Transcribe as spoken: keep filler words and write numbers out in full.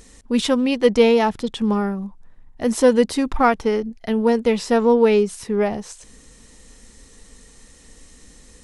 We shall meet the day after tomorrow. And so the two parted, and went their several ways to rest.